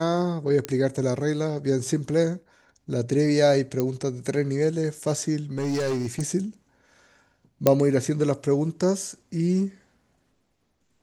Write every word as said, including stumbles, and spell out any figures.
Voy a explicarte la regla bien simple. La trivia hay preguntas de tres niveles, fácil, media y difícil. Vamos a ir haciendo las preguntas y